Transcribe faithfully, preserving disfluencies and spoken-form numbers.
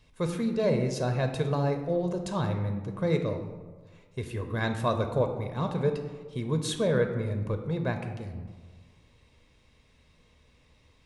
For three days I had to lie all the time in the cradle. If your grandfather caught me out of it, he would swear at me and put me back again.